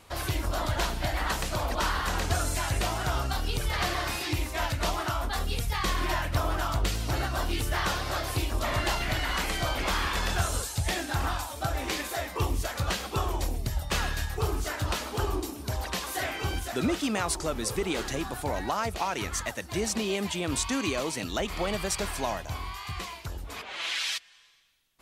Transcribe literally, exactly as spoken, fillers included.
The Mickey Mouse Club is videotaped before a live audience at the Disney M G M Studios in Lake Buena Vista, Florida.